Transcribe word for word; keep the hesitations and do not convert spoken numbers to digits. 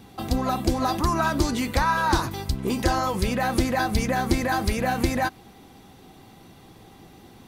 Pula, pula pro lado de cá. Então vira, vira, vira, vira, vira, vira.